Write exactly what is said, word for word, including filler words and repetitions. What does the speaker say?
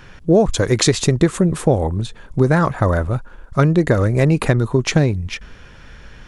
Water exists in different forms without, however, undergoing any chemical change.